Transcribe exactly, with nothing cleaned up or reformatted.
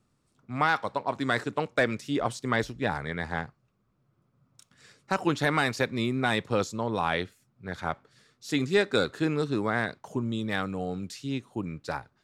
มากกว่าต้อง optimize คือต้องเต็มที่ optimize ทุกอย่างเนี่ยนะฮะถ้าคุณใช้ mindset นี้ใน personal life นะครับสิ่งที่จะเกิดขึ้นก็คือว่าคุณมีแนวโน้มที่คุณจะ